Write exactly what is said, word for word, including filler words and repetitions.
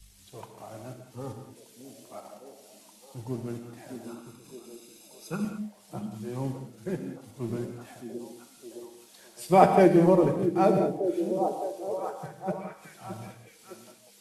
توقع أنا نقول بالاتحاد اليوم نقول بالاتحاد. سمعت يا جمهور الاتحاد؟